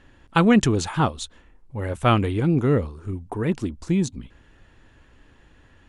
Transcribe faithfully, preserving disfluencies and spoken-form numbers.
I went to his house, where I found a young girl who greatly pleased me.